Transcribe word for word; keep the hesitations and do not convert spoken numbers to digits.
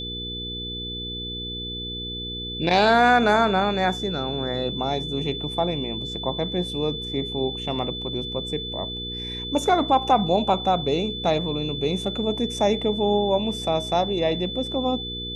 Não, não, não, não é assim não. É mais do jeito que eu falei mesmo. Você, qualquer pessoa que for chamada por Deus pode ser papa. Mas, cara, o papo tá bom, o papo tá bem, tá evoluindo bem. Só que eu vou ter que sair que eu vou almoçar, sabe? E aí depois que eu volto.